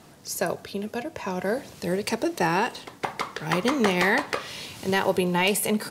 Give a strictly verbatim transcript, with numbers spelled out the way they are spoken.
So peanut butter powder, third a cup of that, right in there. And that will be nice and